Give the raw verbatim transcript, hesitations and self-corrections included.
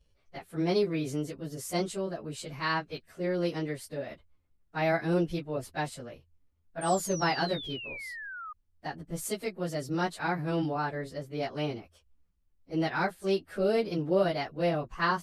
that for many reasons it was essential that we should have it clearly understood, by our own people especially, but also by other peoples, that the Pacific was as much our home waters as the Atlantic, and that our fleet could and would at will pass